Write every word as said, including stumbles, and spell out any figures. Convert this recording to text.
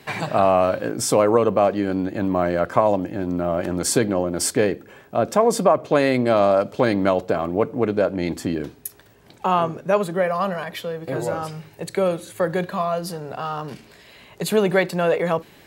Uh, so I wrote about you in, in my uh, column in, uh, in The Signal and Escape. Uh, tell us about playing, uh, playing Meltdown. What, what did that mean to you? Um, that was a great honor, actually, because it, um, it goes for a good cause, and um, it's really great to know that you're helping